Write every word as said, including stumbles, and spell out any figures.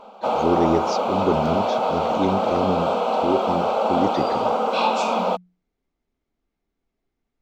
Wurde jetzt umbenannt nach irgendeinem toten Politiker.